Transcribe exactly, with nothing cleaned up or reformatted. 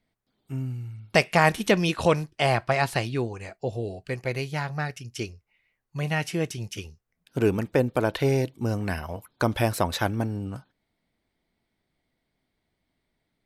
อืมแต่การที่จะมีคนแอบไปอาศัยอยู่เนี่ยโอ้โหเป็นไปได้ยากมากจริงๆไม่น่าเชื่อจริงๆหรือมันเป็นประเทศเมืองหนาวกำแพงสองชั้นมัน